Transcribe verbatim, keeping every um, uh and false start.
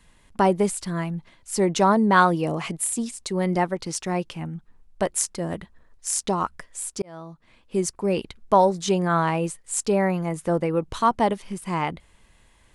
By this time, Sir John Malyoe had ceased to endeavour to strike him, but stood, stock still, his great bulging eyes staring as though they would pop out of his head.